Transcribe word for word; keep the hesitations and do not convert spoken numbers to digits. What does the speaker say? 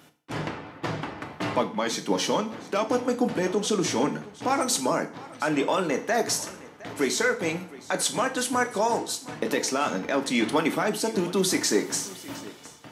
Pag may sitwasyon, dapat may kumpletong solusyon. Parang Smart, only all-net text, free surfing, at smart-to-smart calls. I-text lang ang L T U twenty-five sa two two six six.